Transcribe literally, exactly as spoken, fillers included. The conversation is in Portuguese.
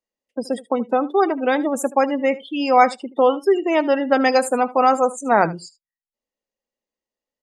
As pessoas põem tanto olho grande, você pode ver que eu acho que todos os ganhadores da Mega Sena foram assassinados.